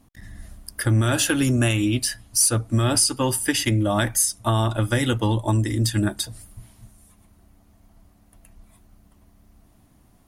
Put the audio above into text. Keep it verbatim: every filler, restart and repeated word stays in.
Commercially made submersible fishing lights are available on the Internet.